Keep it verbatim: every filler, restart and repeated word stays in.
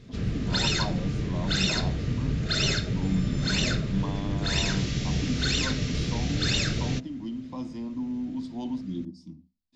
Não aparece lá o Batman, mas a princípio só, só um pinguim fazendo os rolos dele, assim.